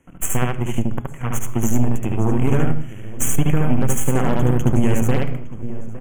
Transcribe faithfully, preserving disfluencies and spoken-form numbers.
zeitlichen Podcast für Sie mit Tirol wieder. Speaker und Bestsellerautor Tobias Beck.